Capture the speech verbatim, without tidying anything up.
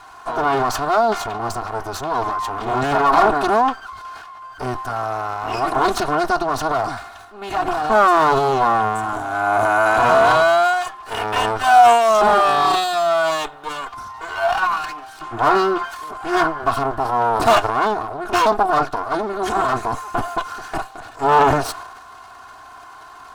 Traibasara, zoruazta jarretezu, hau da, zoruazta martro, eta horrentxe konektatu bazara. Mira, mira. Igual piden bajar un poco el metro, ¿eh? Un micro está un poco alto, hay un micro un poco alto.